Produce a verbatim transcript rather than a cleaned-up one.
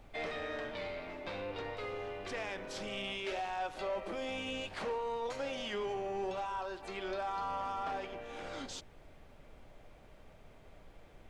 Dem T forbi kommer jo alltid lag.